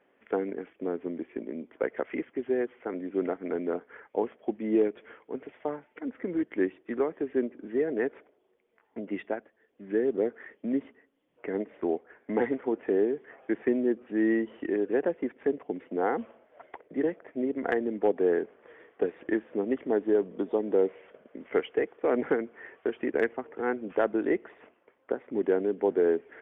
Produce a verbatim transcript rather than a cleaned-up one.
dann erstmal so ein bisschen in zwei Cafés gesetzt, haben die so nacheinander ausprobiert und es war ganz gemütlich. Die Leute sind sehr nett und die Stadt selber nicht ganz so. Mein Hotel befindet sich äh, relativ zentrumsnah, direkt neben einem Bordell. Das ist noch nicht mal sehr besonders versteckt, sondern da steht einfach dran Double X, das moderne Bordell.